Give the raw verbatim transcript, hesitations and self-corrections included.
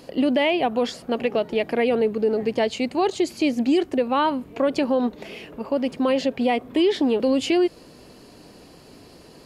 людей, або ж, наприклад, як районний будинок дитячої творчості, збір тривав протягом, виходить, майже п'ять тижнів. Долучили